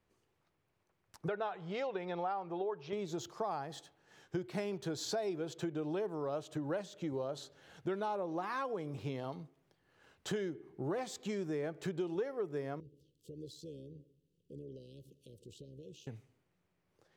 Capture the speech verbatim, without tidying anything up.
They're not yielding and allowing the Lord Jesus Christ, who came to save us, to deliver us, to rescue us, they're not allowing Him to rescue them, to deliver them from the sin in their life after salvation.